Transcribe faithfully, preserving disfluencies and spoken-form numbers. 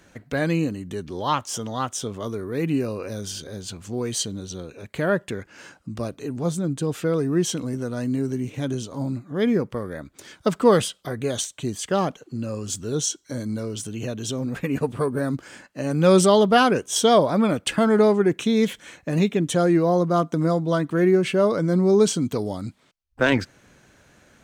Benny, and he did lots and lots of other radio as as a voice and as a, a character. But it wasn't until fairly recently that I knew that he had his own radio program. Of course, our guest, Keith Scott, knows this and knows that he had his own radio program and knows all about it. So I'm going to turn it over to Keith, and he can tell you all about the Mel Blanc radio show, and then we'll listen to one. Thanks.